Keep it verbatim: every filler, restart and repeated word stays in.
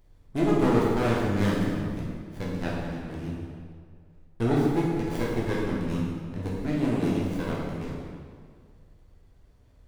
We will go as far as America, said Captain Lee. The Elizabeth accepted their company, and the three young ladies set out together.